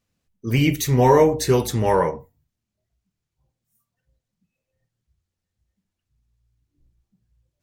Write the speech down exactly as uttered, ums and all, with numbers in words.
Leave tomorrow till tomorrow.